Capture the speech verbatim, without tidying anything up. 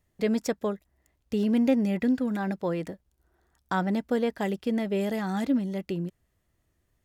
വിരമിച്ചപ്പോൾ ടീമിന്റെ നെടുംതൂണാണ് പോയത്; അവനെപ്പോലെ കളിക്കുന്ന വേറെ ആരുമില്ല ടീമിൽ.